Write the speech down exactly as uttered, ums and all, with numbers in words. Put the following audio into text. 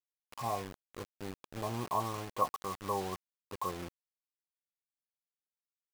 and received many honorary Doctor of Laws degrees.